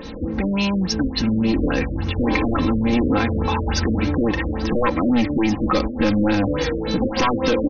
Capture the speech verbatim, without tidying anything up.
beans and some meatloaf to make out the meatloaf. Oh, that's going to be good. So what that means we've got them uh, sliced up